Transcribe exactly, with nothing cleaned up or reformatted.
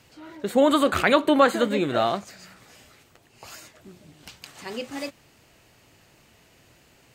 송원전선 강력도마 시전 중입니다. 장기팔에